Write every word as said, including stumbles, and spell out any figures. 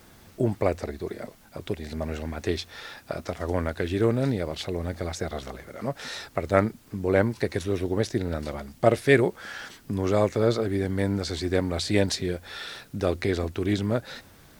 un pla territorial. El turisme no és el mateix a Tarragona que a Girona ni a Barcelona que a les Terres de l'Ebre, no? Per tant, volem que aquests dos documents tirin endavant. Per fer-ho, nosaltres, evidentment, necessitem la ciència del que és el turisme